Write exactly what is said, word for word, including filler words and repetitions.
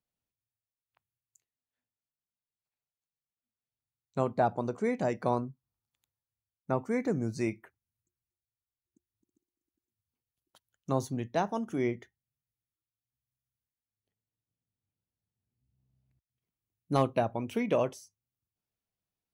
Now tap on the create icon. Now create a music. Now simply tap on create. Now tap on three dots.